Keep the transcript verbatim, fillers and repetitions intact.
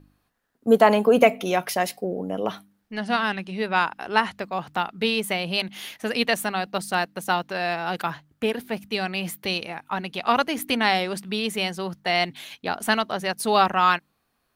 mitä niin kuin itsekin jaksaisi kuunnella. No se on ainakin hyvä lähtökohta biiseihin. Sä itse sanoit tuossa, että sä oot ä, aika perfektionisti ainakin artistina ja just biisien suhteen ja sanot asiat suoraan.